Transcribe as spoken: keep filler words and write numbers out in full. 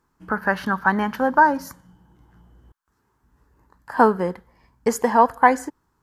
Professional financial advice. COVID. Is the health crisis